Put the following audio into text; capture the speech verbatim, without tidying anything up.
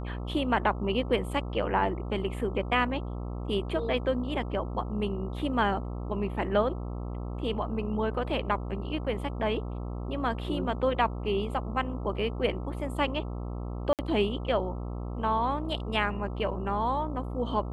khi mà đọc mấy cái quyển sách kiểu là về lịch sử Việt Nam ấy, thì trước đây tôi nghĩ là kiểu bọn mình khi mà bọn mình phải lớn thì bọn mình mới có thể đọc được những cái quyển sách đấy. Nhưng mà khi mà tôi đọc cái giọng văn của cái quyển Cúc Sen Xanh ấy, tôi thấy kiểu nó nhẹ nhàng và kiểu nó nó phù hợp